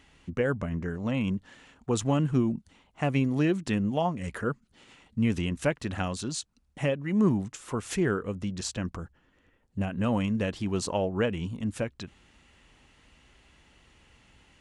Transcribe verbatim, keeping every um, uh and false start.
Bearbinder Lane was one who, having lived in Longacre, near the infected houses, had removed for fear of the distemper, not knowing that he was already infected.